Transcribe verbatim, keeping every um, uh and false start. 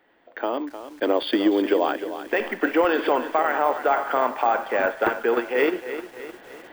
Com, and I'll see you in July. Thank you for joining us on Firehouse dot com podcast. I'm Billy Hayes.